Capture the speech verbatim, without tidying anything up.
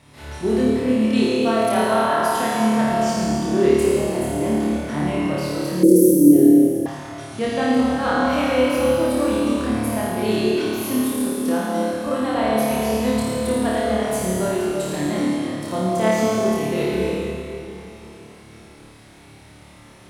모든 클릭이 이과자와 아스트라제네카 백신 모두를 제공하지는 않을 것으로 전했습니다. 몇 달 전과 해외에서 호주로 입국하는 사람들이 탑승 수속 전 코로나 바이러스 백신을 접종받았다는 증거를 제출하는 전자신고제를